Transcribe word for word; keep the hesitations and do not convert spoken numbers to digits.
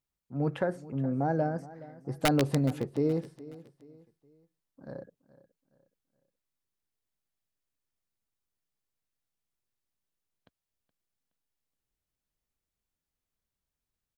muchas y muy malas. Están los N F Ts. eh,